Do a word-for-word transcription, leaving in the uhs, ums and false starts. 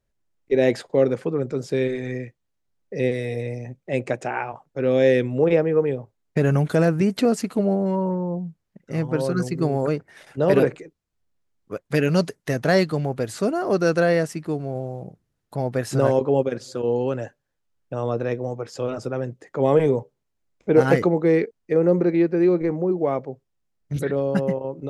Era ex jugador de fútbol, entonces eh, encachado, pero es muy amigo mío. Pero nunca le has dicho así como en No, persona, así como, nunca. oye, No, pero pero, es que pero no te, te atrae como persona o te atrae así como, como personaje. no como persona. No, me atrae como persona solamente, como amigo. Pero es Ay, como que es un hombre que yo te digo que es muy guapo, pero